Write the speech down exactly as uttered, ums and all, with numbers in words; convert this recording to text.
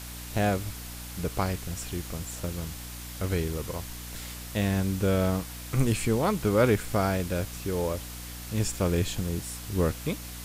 have the Python three point seven available. And uh, if you want to verify that your installation is working,